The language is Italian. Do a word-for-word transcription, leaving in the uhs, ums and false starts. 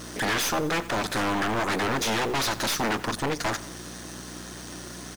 Per il Sud porta una nuova ideologia basata sulle opportunità.